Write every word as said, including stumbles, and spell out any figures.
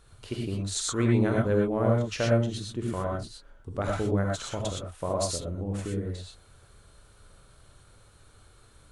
kicking, screaming out their wild challenges of defiance, the battle waxed hotter, faster, and more furious.